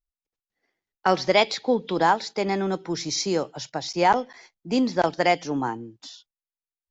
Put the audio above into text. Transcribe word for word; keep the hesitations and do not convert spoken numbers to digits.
Els drets culturals tenen una posició especial dins dels drets humans.